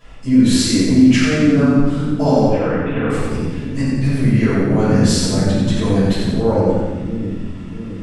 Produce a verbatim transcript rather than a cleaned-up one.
You see, we train them all very carefully, and every year one is selected to go into the world.